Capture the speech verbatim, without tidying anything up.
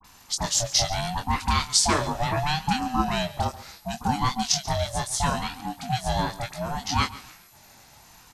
Sta succedendo perché siamo veramente in un momento in cui la digitalizzazione e l'utilizzo della tecnologia